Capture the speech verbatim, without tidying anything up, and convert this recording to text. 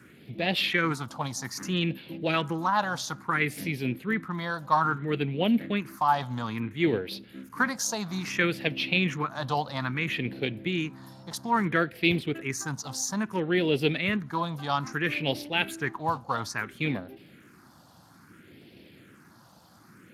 best shows of twenty sixteen, while the latter surprise season three premiere garnered more than one point five million viewers. Critics say these shows have changed what adult animation could be, exploring dark themes with a sense of cynical realism and going beyond traditional slapstick or gross-out humor.